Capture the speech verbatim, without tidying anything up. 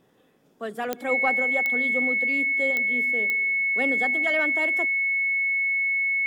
Pues ya los tres o cuatro días Tolillo muy triste dice, bueno, ya te voy a levantar el castillo.